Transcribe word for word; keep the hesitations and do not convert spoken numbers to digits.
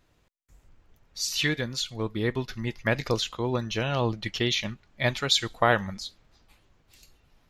Students will be able to meet medical school and general education entrance requirements.